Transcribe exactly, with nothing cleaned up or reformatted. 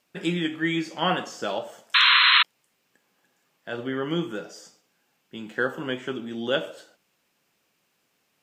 eighty degrees on itself as we remove this. Being careful to make sure that we lift